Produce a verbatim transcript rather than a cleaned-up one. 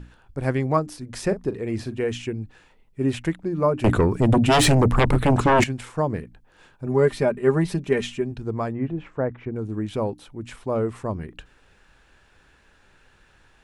but having once accepted any suggestion, it is strictly logical in deducing the proper conclusions from it, and works out every suggestion to the minutest fraction of the results which flow from it.